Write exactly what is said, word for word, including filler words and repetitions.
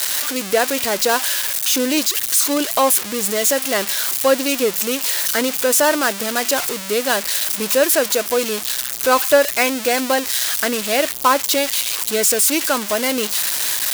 विद्यापीठाच्या Schulich school of बिझनेसांतल्यान पदवी घेतली आनी प्रसार माध्यमाच्या उद्देगांत भितर सरचे पयलीं प्रॉक्टर अँड गॅम्बल आनी हेर पांचशे येसस्वी कंपन्यांनी